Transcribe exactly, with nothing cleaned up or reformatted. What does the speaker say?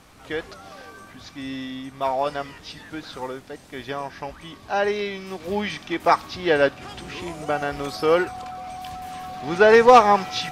cut, puisqu'il marronne un petit peu sur le fait que j'ai un champi. Allez, une rouge qui est partie, elle a dû toucher une banane au sol. Vous allez voir un petit